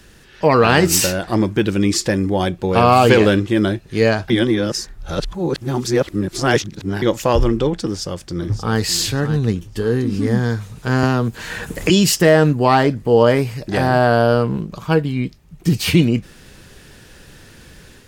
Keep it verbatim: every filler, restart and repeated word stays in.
All right. And, uh, I'm a bit of an East End wide boy, a oh, villain, yeah. you know. Yeah. You got father and daughter this afternoon. So I certainly do, yeah. Um, East End wide boy. Yeah. Um, how do you... Did you need...